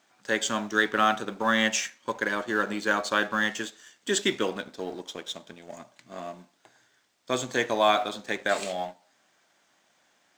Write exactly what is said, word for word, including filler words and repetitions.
Take some, drape it onto the branch, hook it out here on these outside branches. Just keep building it until it looks like something you want. Um, doesn't take a lot, doesn't take that long.